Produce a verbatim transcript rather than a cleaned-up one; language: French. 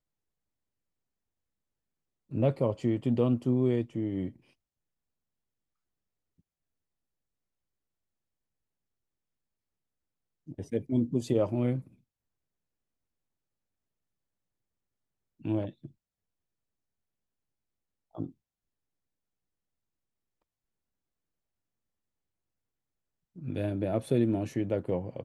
D'accord, tu, tu donnes tout et tu... C'est une poussière, oui. Ouais. Ben, ben absolument, je suis d'accord.